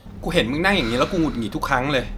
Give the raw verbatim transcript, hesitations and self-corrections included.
กูเห็นมึงนั่งอย่างนี้แล้วกูหงุดหงิดทุกครั้งเลย